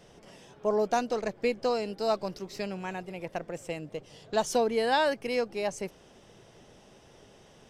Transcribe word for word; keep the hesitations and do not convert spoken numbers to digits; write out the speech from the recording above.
Por lo tanto, el respeto en toda construcción humana tiene que estar presente. La sobriedad creo que hace